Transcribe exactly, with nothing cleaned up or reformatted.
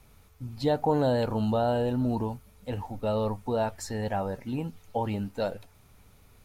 Ya con la derrumbada del muro, el jugador puede acceder a Berlín Oriental.